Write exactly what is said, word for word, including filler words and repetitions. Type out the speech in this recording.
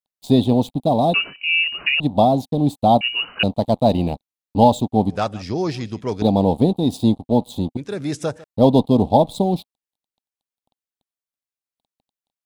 seja hospitalar de básica no estado de Santa Catarina. Nosso convidado de hoje do programa noventa e cinco ponto cinco Entrevista é o doutor Robson